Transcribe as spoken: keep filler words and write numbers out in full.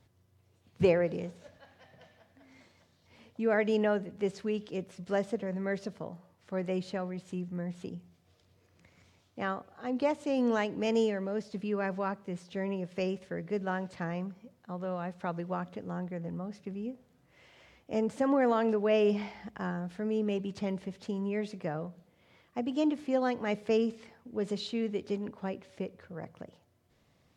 There it is. You already know that this week it's blessed are the merciful, for they shall receive mercy. Now, I'm guessing like many or most of you, I've walked this journey of faith for a good long time, although I've probably walked it longer than most of you. And somewhere along the way, uh, for me maybe ten, fifteen years ago, I began to feel like my faith was a shoe that didn't quite fit correctly.